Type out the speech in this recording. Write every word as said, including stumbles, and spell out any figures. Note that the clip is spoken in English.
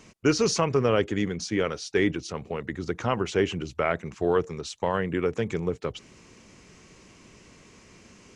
This is something that I could even see on a stage at some point, because the conversation just back and forth and the sparring, dude, I think can lift up